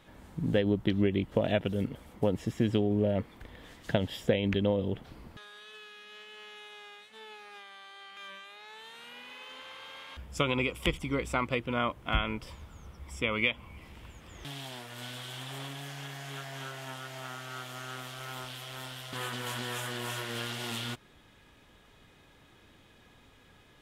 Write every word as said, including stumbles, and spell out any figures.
they would be really quite evident once this is all uh, kind of stained and oiled. So I'm going to get fifty grit sandpaper now and see how we go.